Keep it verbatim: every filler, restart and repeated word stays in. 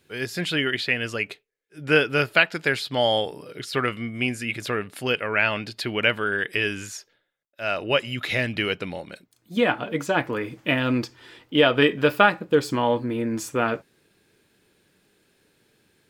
essentially what you're saying is like the the fact that they're small sort of means that you can sort of flit around to whatever is uh, what you can do at the moment. Yeah, exactly. And yeah, the the fact that they're small means that